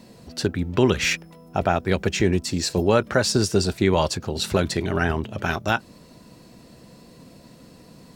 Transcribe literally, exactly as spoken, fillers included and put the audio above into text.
to be bullish about the opportunities for WordPressers. There's a few articles floating around about that.